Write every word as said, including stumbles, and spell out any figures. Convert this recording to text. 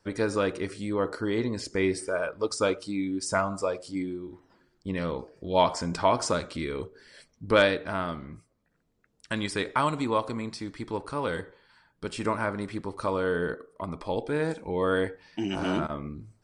Because like if you are creating a space that looks like you, sounds like you, you know, walks and talks like you, but um, and you say, I want to be welcoming to people of color, but you don't have any people of color on the pulpit or mm-hmm. um,